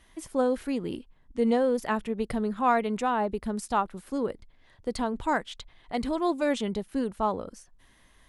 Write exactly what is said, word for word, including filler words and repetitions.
flow freely. The nose, after becoming hard and dry, becomes stopped with fluid. The tongue parched, and total aversion to food follows.